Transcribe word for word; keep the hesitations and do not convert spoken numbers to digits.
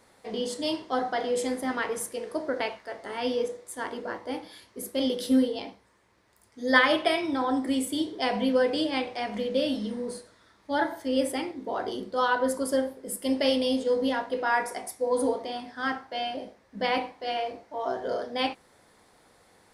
Conditioning और pollution से हमारी स्किन को प्रोटेक्ट करता है। ये सारी बातें इस पर लिखी हुई हैं। Light and non greasy everybody and everyday use for face and body. तो आप इसको सिर्फ स्किन पे ही नहीं, जो भी आपके पार्ट्स एक्सपोज होते हैं, हाथ पे, बैक पे और नेक